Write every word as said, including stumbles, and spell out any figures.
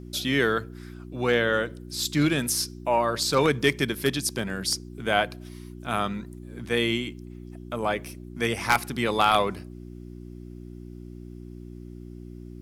year where students are so addicted to fidget spinners that um, they like they have to be allowed